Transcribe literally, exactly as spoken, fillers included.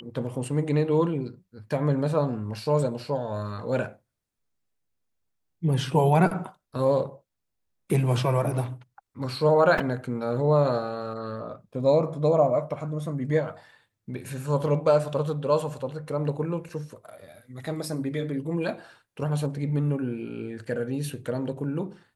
انت بال خمسمية جنيه دول تعمل مثلا مشروع زي مشروع آه، ورق. مشروع ورق؟ اه. ايه المشروع الورق ده؟ مشروع ورق انك ان هو آه، تدور تدور على اكتر حد مثلا بيبيع ب- في فترات بقى، فترات الدراسة وفترات الكلام ده كله، تشوف آه، مكان مثلا بيبيع بالجملة، تروح مثلا تجيب منه الكراريس والكلام ده كله،